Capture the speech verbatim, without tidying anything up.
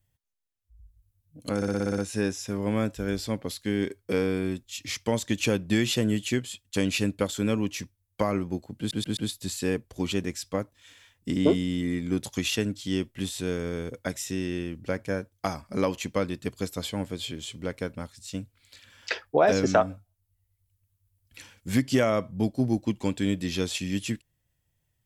Euh, c'est, c'est vraiment intéressant parce que euh, tu- je pense que tu as deux chaînes YouTube. Tu as une chaîne personnelle où tu parles beaucoup plus, plus, plus, plus de ces projets d'expat Hein? et l'autre chaîne qui est plus euh, axée Black Hat. Ah, là où tu parles de tes prestations en fait sur, sur Black Hat Marketing. Ouais, c'est Euh, ça. Vu qu'il y a beaucoup, beaucoup de contenu déjà sur YouTube,